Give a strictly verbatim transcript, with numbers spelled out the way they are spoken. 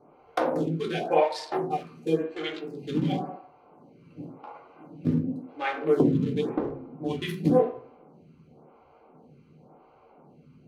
You put that box up thirty-two inches into the wall. My version is a bit more difficult.